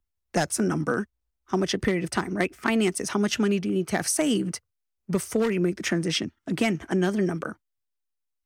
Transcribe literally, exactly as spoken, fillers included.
That's a number. How much a period of time, right? Finances. How much money do you need to have saved before you make the transition? Again, another number.